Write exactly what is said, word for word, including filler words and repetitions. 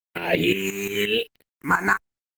Dahil mana